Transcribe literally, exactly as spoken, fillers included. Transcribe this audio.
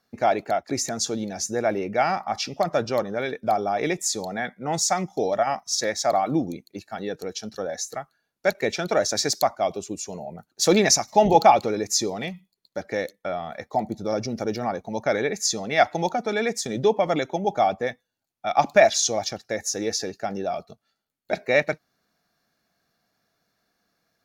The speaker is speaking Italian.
in carica Cristian Solinas della Lega, a cinquanta giorni dalle, dalla elezione non sa ancora se sarà lui il candidato del centrodestra, perché il centrodestra si è spaccato sul suo nome. Solinas ha convocato le elezioni, perché uh, è compito della giunta regionale convocare le elezioni, e ha convocato le elezioni dopo averle convocate, uh, ha perso la certezza di essere il candidato. Perché? Perché